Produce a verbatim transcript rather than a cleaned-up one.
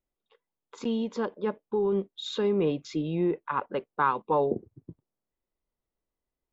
資質一般，雖未至於壓力爆煲